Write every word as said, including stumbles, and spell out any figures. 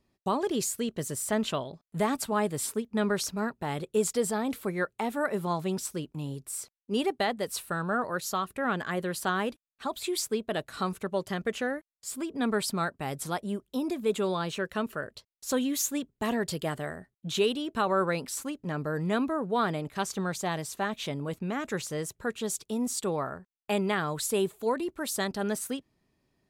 Quality sleep is essential. That's why the Sleep Number Smart Bed is designed for your ever-evolving sleep needs. Need a bed that's firmer or softer on either side? Helps you sleep at a comfortable temperature? Sleep Number Smart Beds let you individualize your comfort, so you sleep better together. J D Power ranks Sleep Number number one in customer satisfaction with mattresses purchased in-store. And now, save forty percent on the Sleep